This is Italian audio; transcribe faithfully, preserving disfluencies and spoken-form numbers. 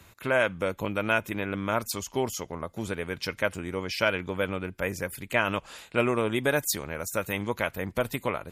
club condannati nel marzo scorso con l'accusa di aver cercato di rovesciare il governo del paese africano. La loro liberazione era stata invocata in particolare